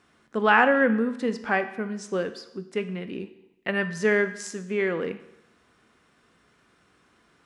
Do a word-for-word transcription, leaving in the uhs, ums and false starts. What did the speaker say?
The latter removed his pipe from his lips with dignity and observed severely,